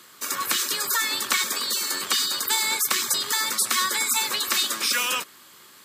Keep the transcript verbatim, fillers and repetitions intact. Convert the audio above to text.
You'll find that the universe pretty much covers everything. Shut up.